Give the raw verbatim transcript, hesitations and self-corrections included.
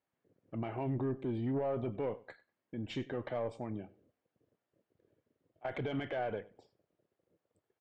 And my home group is You Are the Book in Chico, California. Academic Addict.